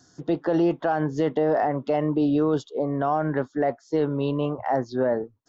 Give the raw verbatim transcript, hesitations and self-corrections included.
Typically transitive and can be used in non-reflexive meaning as well.